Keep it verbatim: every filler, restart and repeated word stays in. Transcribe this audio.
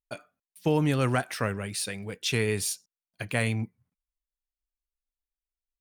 uh, Formula Retro Racing, which is a game